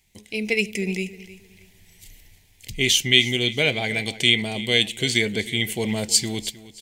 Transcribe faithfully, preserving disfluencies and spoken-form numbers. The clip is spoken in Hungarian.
Én pedig Tündi. És még mielőtt belevágnánk a témába, egy közérdekű információt